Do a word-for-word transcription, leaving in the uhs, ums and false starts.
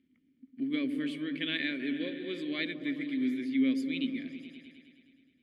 Well, first, can I? Uh, what was? Why did they think it was this U L Sweeney guy?